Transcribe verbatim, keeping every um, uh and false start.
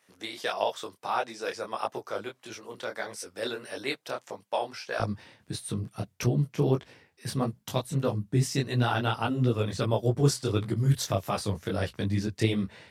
wie ich ja auch so ein paar dieser, ich sag mal, apokalyptischen Untergangswellen erlebt habe, vom Baumsterben bis zum Atomtod, ist man trotzdem doch ein bisschen in einer anderen, ich sag mal, robusteren Gemütsverfassung vielleicht, wenn diese Themen